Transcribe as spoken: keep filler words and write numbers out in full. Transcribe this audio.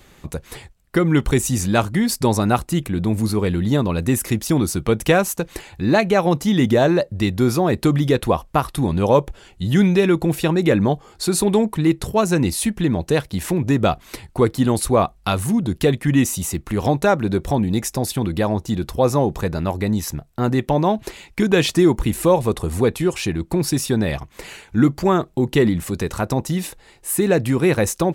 Comme le précise l'Argus dans un article dont vous aurez le lien dans la description de ce podcast, la garantie légale des deux ans est obligatoire partout en Europe. Hyundai le confirme également, ce sont donc les trois années supplémentaires qui font débat. Quoi qu'il en soit, à vous de calculer si c'est plus rentable de prendre une extension de garantie de trois ans auprès d'un organisme indépendant que d'acheter au prix fort votre voiture chez le concessionnaire. Le point auquel il faut être attentif, c'est la durée restante